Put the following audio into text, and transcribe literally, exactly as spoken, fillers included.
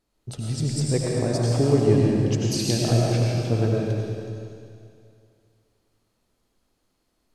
Zu diesem Zweck meist Folien mit speziellen Eigenschaften verwendet.